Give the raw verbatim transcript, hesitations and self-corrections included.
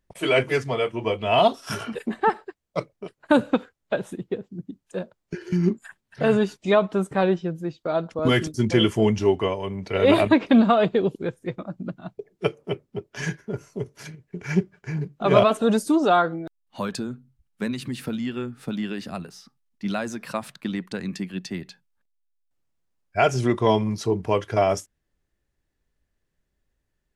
Vielleicht jetzt mal darüber nach. Weiß ich jetzt nicht. Ja. Also ich glaube, das kann ich jetzt nicht beantworten. Du möchtest einen Telefonjoker und äh, ja, genau, ich rufe jetzt jemanden an. Aber ja. Was würdest du sagen? Heute, wenn ich mich verliere, verliere ich alles. Die leise Kraft gelebter Integrität. Herzlich willkommen zum Podcast